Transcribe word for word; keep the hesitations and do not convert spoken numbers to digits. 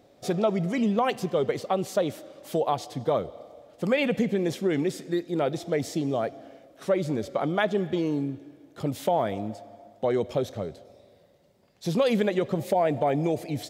said, no, we'd really like to go, but it's unsafe for us to go. For many of the people in this room, this, you know, this may seem like craziness, but imagine being confined by your postcode. So it's not even that you're confined by north, east,